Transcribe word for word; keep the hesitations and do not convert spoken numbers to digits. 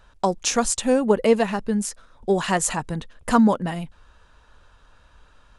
I'll trust her whatever happens or has happened, come what may.